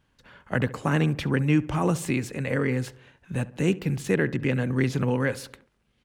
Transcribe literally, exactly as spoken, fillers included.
are declining to renew policies in areas that they consider to be an unreasonable risk.